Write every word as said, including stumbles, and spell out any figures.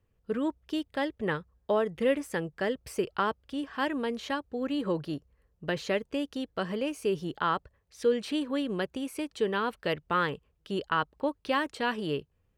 रूप की कल्पना और दृढ़ संकल्प से आपकी हर मंशा पूरी होगी, बशर्ते कि पहले से ही आप सुलझी हुई मति से चुनाव कर पाएँ कि आपको क्या चाहिए।